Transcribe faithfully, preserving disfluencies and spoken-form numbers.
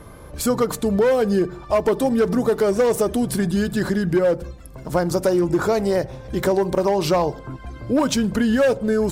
Все как в тумане, а потом я вдруг оказался тут среди этих ребят. Вайм затаил дыхание, и Колон продолжал. Очень приятные